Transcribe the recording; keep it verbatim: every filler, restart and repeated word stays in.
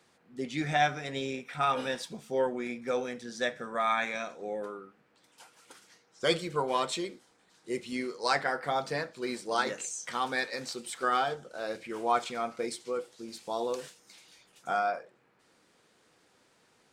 did you have any comments before we go into Zechariah? Or thank you for watching. If you like our content, please like, yes. comment, and subscribe. Uh, if you're watching on Facebook, please follow. Uh,